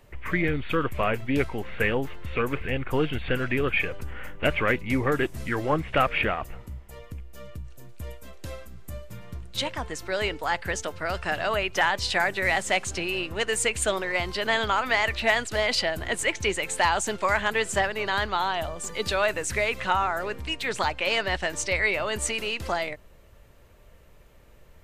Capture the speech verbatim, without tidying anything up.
Pre-owned certified vehicle sales, service, and collision center dealership. That's right, you heard it, your one-stop shop. Check out this brilliant black crystal pearl cut oh eight Dodge Charger S X T with a six-cylinder engine and an automatic transmission at sixty-six thousand four hundred seventy-nine miles. Enjoy this great car with features like A M F M stereo and C D player.